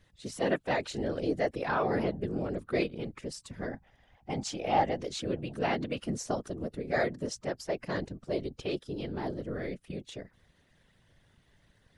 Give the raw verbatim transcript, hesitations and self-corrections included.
She said affectionately that the hour had been one of great interest to her, and she added that she would be glad to be consulted with regard to the steps I contemplated taking in my literary future.